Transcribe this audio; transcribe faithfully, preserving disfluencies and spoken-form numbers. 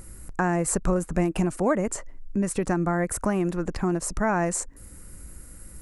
I suppose the bank can afford it, Mister Dunbar exclaimed with a tone of surprise.